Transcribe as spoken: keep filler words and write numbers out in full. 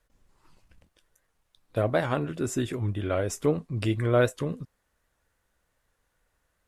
Dabei handelt es sich um die Leistung, Gegenleistung